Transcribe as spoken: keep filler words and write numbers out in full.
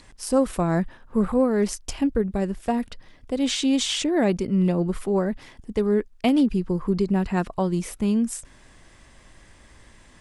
So far, her horror is tempered by the fact that she is sure I didn't know before that there were any people who did not have all these things.